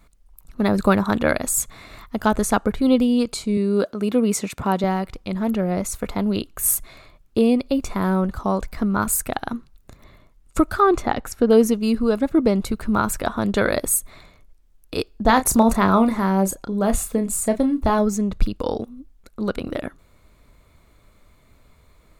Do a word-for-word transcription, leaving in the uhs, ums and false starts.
when I was going to Honduras. I got this opportunity to lead a research project in Honduras for ten weeks in a town called Camasca. For context, for those of you who have never been to Camasca, Honduras, it, that small town has less than seven thousand people living there.